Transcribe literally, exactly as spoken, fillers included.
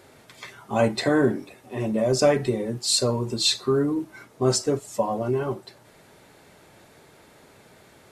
I turned, and as I did so the screw must have fallen out.